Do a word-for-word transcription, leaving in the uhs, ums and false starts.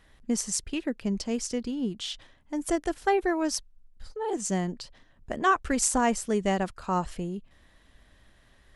Missus Peterkin tasted each, and said the flavor was pleasant, but not precisely that of coffee.